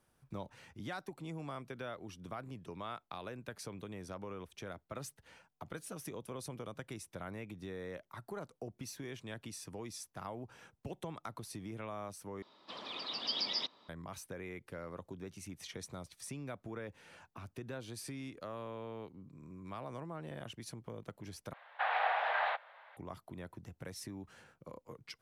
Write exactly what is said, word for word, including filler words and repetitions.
No, ja tú knihu mám teda už dva dni doma a len tak som do nej zaboril včera prst a predstav si, otvoril som to na takej strane, kde akurát opisuješ nejaký svoj stav potom, ako si vyhrala svoj masteriek v roku dvetisícšestnásť v Singapure a teda, že si uh, mala normálne, až by som povedal takú, že stra... ľahkú nejakú depresiu. Čo,